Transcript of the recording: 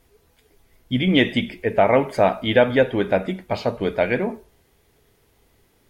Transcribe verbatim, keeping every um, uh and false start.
Irinetik eta Arrautza irabiatuetatik pasatu eta gero?